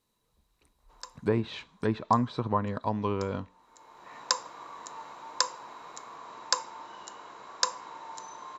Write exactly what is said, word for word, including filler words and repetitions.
Wees, wees angstig wanneer anderen